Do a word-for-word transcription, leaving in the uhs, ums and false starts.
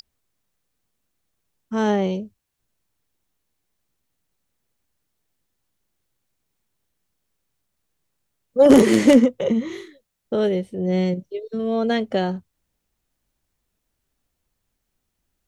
はい。そうですね。自分もなんか、